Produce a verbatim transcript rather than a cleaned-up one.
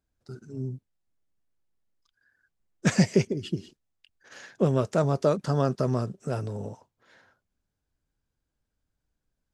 うん。ま、またまた、たまたま、あの